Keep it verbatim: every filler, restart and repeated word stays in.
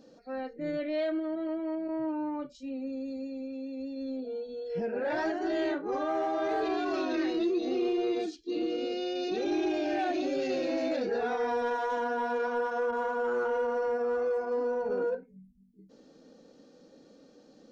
ፍቅር ሙቺ ረዝቦይሽኪ